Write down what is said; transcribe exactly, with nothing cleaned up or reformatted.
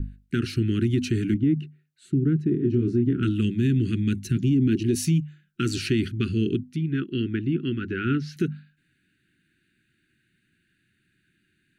در شماره چهل و یک صورت اجازه علامه محمد تقی مجلسی از شیخ بهاءالدین عاملی آمده است